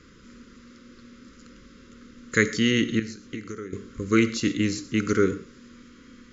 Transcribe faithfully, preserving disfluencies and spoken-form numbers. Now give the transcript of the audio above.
какие из игры выйти из игры